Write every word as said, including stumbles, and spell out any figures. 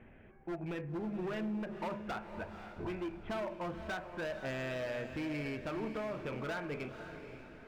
Ugmebumwem Ostas. Quindi ciao Ostas, eh, ti saluto, sei un grande che